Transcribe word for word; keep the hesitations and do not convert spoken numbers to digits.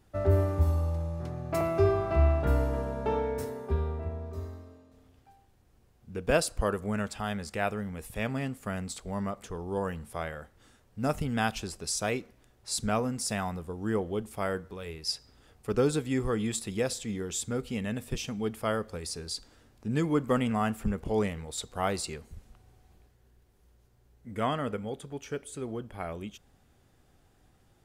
The best part of wintertime is gathering with family and friends to warm up to a roaring fire. Nothing matches the sight, smell, and sound of a real wood-fired blaze. For those of you who are used to yesteryear's smoky and inefficient wood fireplaces, the new wood-burning line from Napoleon will surprise you. Gone are the multiple trips to the woodpile each